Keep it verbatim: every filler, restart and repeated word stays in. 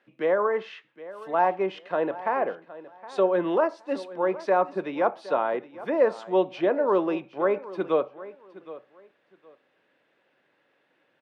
bearish, flaggish kind of pattern. So unless this breaks out to the upside, this will generally break to the